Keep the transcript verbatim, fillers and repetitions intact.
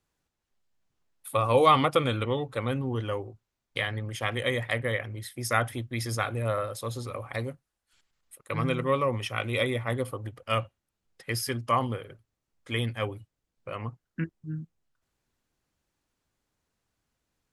فهو عامة الرو كمان، ولو يعني مش عليه أي حاجة، يعني في ساعات في بيسز عليها صوصز أو حاجة، فكمان مم. الرو لو مش عليه أي حاجة فبيبقى تحس الطعم بلين قوي، فاهمة؟ مم.